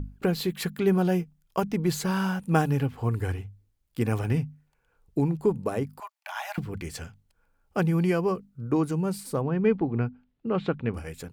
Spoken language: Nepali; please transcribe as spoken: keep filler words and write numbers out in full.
प्रशिक्षकले मलाई अति बिस्वाद मानेर फोन गरे किनभने उनको बाइकको टायर फुटेछ अनि उनी अब डोजोमा समयमै पुग्न नसक्ने भएछन्।